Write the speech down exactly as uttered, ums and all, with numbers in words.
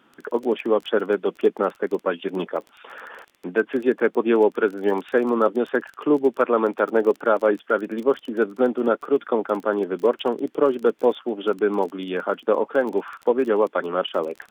ogłosiła przerwę do piętnastego października. Decyzję tę podjęło Prezydium Sejmu na wniosek Klubu Parlamentarnego Prawa i Sprawiedliwości ze względu na krótką kampanię wyborczą i prośbę posłów, żeby mogli jechać do okręgów, powiedziała pani marszałek.